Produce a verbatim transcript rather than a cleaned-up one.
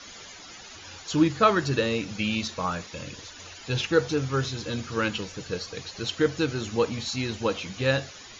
So we've covered today these five things. Descriptive versus inferential statistics. Descriptive is what you see is what you get.